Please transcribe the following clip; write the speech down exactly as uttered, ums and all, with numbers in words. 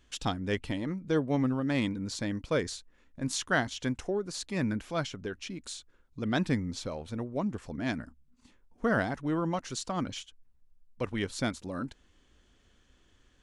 Each time they came, their woman remained in the same place, and scratched and tore the skin and flesh of their cheeks, lamenting themselves in a wonderful manner. Whereat we were much astonished. But we have since learnt